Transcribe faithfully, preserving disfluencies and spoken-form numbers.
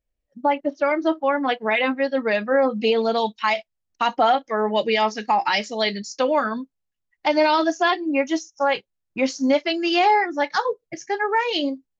Like the storms will form like right over the river. It'll be a little pipe pop up or what we also call isolated storm. And then all of a sudden you're just like you're sniffing the air. It's like, oh, it's gonna rain.